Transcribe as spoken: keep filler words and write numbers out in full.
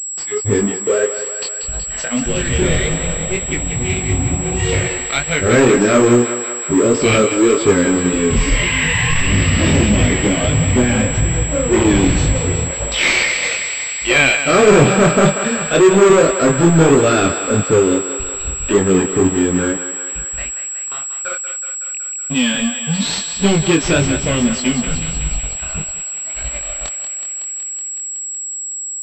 Sounds like it. I heard. Alright, now we'll, we also have wheelchair interviews. Oh my god, that is... Yeah. Oh, I didn't know that. I didn't know to laugh until it got really creepy in there. Yeah, just don't get sense in front of the students.